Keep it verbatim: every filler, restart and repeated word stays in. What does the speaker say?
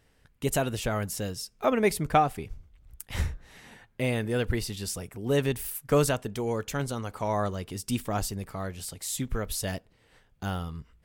gets out of the shower and says, I'm going to make some coffee. And the other priest is just like livid, goes out the door, turns on the car, like is defrosting the car, just like super upset. Um,